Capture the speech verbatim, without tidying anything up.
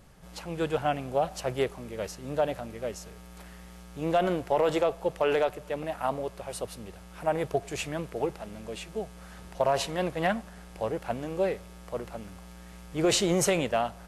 창조주 하나님과 자기의 관계가 있어요. 인간의 관계가 있어요. 인간은 버러지 같고 벌레 같기 때문에 아무것도 할 수 없습니다. 하나님이 복 주시면 복을 받는 것이고 벌하시면 그냥 벌을 받는 거예요. 벌을 받는 거. 이것이 인생이다.